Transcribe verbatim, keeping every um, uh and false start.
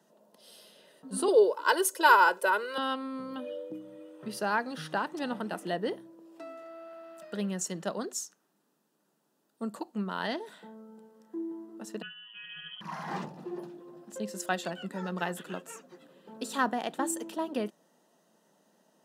So, alles klar. Dann, ähm, würde ich sagen, starten wir noch in das Level. Bringen es hinter uns. Und gucken mal, was wir da als nächstes freischalten können beim Reiseklotz. Ich habe etwas Kleingeld.